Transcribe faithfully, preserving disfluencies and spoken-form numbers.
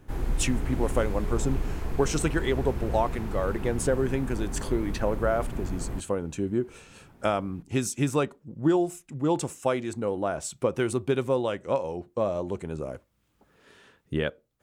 two people are fighting one person, where it's just like you're able to block and guard against everything because it's clearly telegraphed because he's he's fighting the two of you. Um, his his like will will to fight is no less, but there's a bit of a like uh oh uh, look in his eye. Yep.